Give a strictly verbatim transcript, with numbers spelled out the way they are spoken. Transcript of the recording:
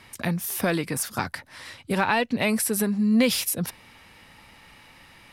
Ein völliges Wrack. Ihre alten Ängste sind nichts im